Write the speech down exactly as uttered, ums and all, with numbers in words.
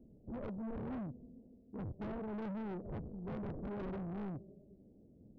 أجمعين واختار له أفضل الصالحين